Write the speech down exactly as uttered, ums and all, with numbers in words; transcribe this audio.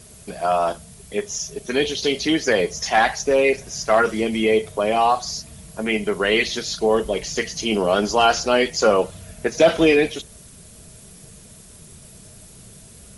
Uh, it's it's an interesting Tuesday. It's tax day. It's the start of the N B A playoffs. I mean, the Rays just scored like sixteen runs last night, so it's definitely an interesting